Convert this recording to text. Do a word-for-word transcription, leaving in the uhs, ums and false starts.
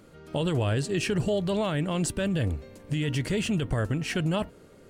Otherwise, it should hold the line on spending. The Education Department should not